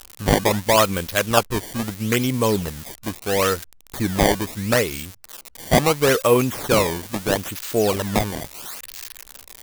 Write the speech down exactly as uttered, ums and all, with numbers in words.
The bombardment had not proceeded many moments before, to my dismay, some of their own shells began to fall among us.